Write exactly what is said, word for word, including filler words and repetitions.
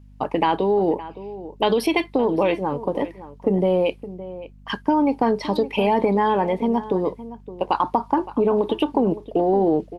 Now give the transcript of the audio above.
같아. 나도, 나도, 나도 시댁도 멀진 않거든? 근데, 근데, 가까우니까 자주 뵈야 되나라는 생각도, 약간 압박감? 이런 것도 조금 있고,